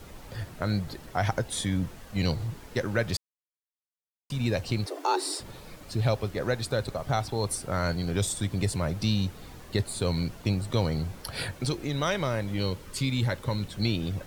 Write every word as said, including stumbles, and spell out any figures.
and I had to, you know, get registered. C D that came to us to help us get registered. I took our passports, and you know, just so you can get some I D, get some things going. And so in my mind, you know, T D had come to me